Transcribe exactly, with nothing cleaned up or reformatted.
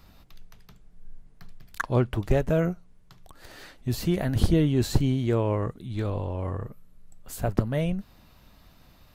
all together. You see, and here you see your your subdomain.